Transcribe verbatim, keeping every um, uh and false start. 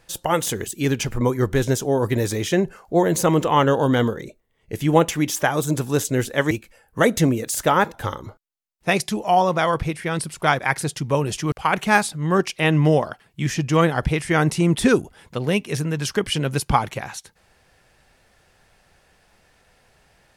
sponsors, either to promote your business or organization, or in someone's honor or memory. If you want to reach thousands of listeners every week, write to me at scott dot com. Thanks to all of our Patreon subscribers, access to bonus, to podcasts, merch, and more. You should join our Patreon team too. The link is in the description of this podcast.